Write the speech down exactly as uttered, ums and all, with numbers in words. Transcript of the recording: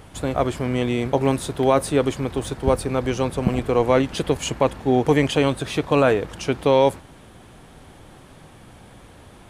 abyśmy mieli ogląd sytuacji, abyśmy tą sytuację na bieżąco monitorowali, czy to w przypadku powiększających się kolejek, czy to